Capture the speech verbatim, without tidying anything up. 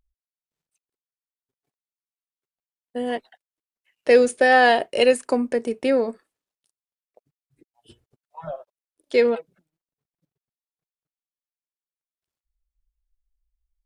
Ah, ¿te gusta? ¿Eres competitivo? Qué bu-